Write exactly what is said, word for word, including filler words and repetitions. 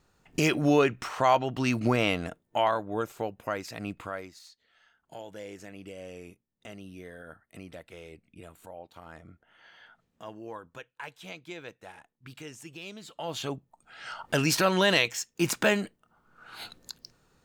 it would probably win our worth full price, any price, all days, any day, any year, any decade, you know, for all time award. But I can't give it that because the game is also, at least on Linux, it's been